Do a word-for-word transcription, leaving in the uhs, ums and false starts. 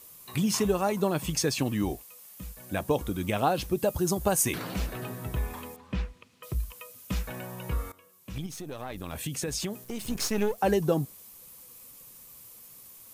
Glissez le rail dans la fixation du haut. La porte de garage peut à présent passer. Glissez le rail dans la fixation et fixez-le à l'aide d'un